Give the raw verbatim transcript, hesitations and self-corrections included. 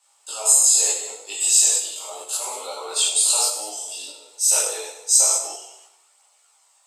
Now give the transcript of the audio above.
Drastsheim est desservie par le train de la relation Strasbourg-Ville, Saverne-Sarrebourg.